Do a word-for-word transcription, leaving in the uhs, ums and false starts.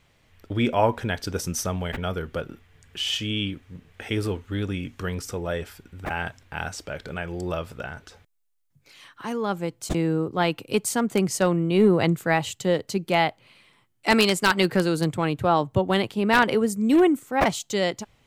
we all connect to this in some way or another, but she, Hazel, really brings to life that aspect, and I love that. I love it too. Like, it's something so new and fresh to to get. I mean, it's not new because it was in twenty twelve, but when it came out, it was new and fresh to, to